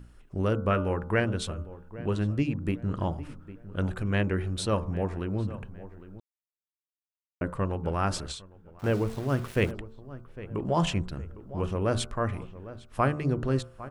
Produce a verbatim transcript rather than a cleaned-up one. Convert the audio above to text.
led by Lord Grandison, was indeed beaten off, and the commander himself mortally wounded. By Colonel Bellasis met with a like fate, but Washington, with a less party, finding a place